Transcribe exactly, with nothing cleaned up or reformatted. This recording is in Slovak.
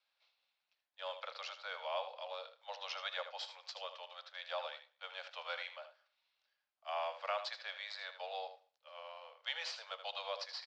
Nielen preto, že to je wow, ale možno, že vedia posunúť celé to odvetvie ďalej. Pevne v to veríme. A v rámci tej vízie bolo, uh, vymyslíme bodovací